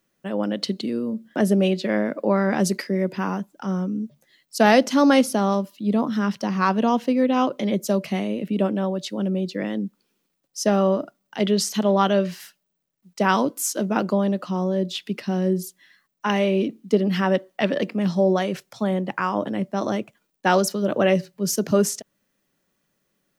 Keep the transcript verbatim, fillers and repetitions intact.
I wanted to do as a major or as a career path. Um, so I would tell myself, you don't have to have it all figured out, and it's okay if you don't know what you want to major in. So I just had a lot of doubts about going to college because I didn't have it like my whole life planned out, and I felt like that was what I was supposed to.